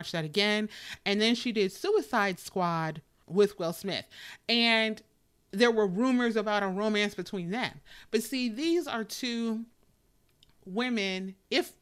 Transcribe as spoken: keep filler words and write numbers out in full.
watch that again. And then she did Suicide Squad with Will Smith. And there were rumors about a romance between them. But see, these are two women, if